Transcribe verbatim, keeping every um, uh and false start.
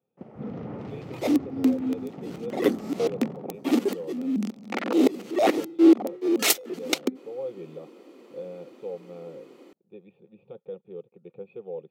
Vi snackar en period, det kanske var